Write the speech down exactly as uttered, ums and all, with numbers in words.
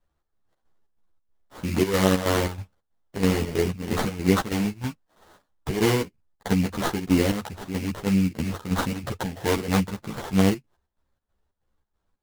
lleva eh, esa belleza ahora mismo, pero con mucha seguridad, que se mucho en, en los conocimientos con jugador de mente profesional.